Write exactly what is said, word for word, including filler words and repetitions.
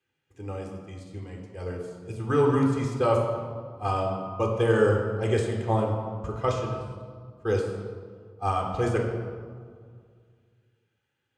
the noise that these two make together. It's, it's real rootsy stuff, um, but they're, I guess you'd call him percussionist. Chris uh, plays a